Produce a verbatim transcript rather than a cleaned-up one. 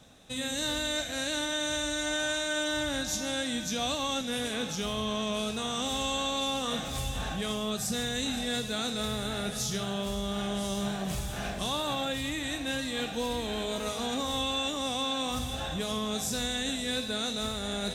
ای جان جانان یا سید الادیان، آینه قرآن یا سید الادیان.